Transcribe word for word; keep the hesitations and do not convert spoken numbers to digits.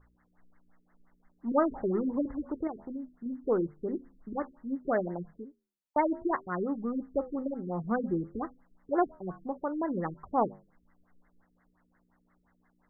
মই সৰু হৈ থাকোঁতে আপুনি কি কৰিছিল বা কি কৰা নাছিল তাৰ এতিয়া আৰু গুৰুত্বপূৰ্ণ নহয় দেউতা অলপ আত্মসন্মান ৰাখক